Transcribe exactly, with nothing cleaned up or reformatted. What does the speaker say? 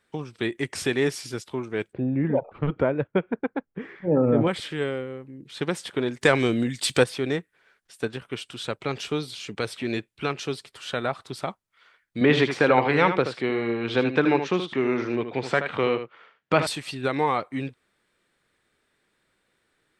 trouve, je vais exceller. Si ça se trouve, je vais être nul total. Et Euh, moi, je suis, euh, je sais pas si tu connais le terme multipassionné. C'est-à-dire que je touche à plein de choses. Je suis passionné de plein de choses qui touchent à l'art, tout ça. Mais Mais j'excelle j'excelle en en rien rien parce parce que que j'aime j'aime tellement de tellement de choses choses que que je je me me consacre consacre euh, euh, pas pas. suffisamment à une